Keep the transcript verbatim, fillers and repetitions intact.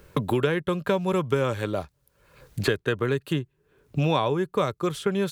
ଗୁଡ଼ାଏ ଟଙ୍କା ମୋର ବ୍ୟୟ ହେଲା, ଯେତେବେଳେ କି ମୁଁ ଆଉ ଏକ ଆକର୍ଷଣୀୟ